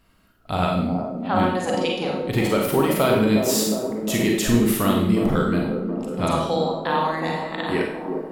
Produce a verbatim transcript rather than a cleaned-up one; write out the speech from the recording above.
Um, How long does it take you? It takes about forty-five minutes to get to and from the apartment. It's um, a whole hour and a half. Yeah.